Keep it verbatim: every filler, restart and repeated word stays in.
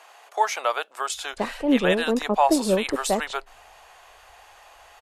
portion of it, verse two. He laid it at the apostles' feet, verse three, but